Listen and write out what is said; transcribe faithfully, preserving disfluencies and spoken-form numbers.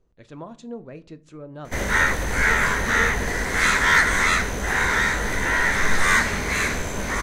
Doctor Martineau waited through another.